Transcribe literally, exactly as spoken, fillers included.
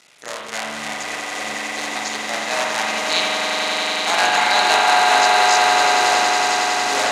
program masuk pada hari ini pada tanggal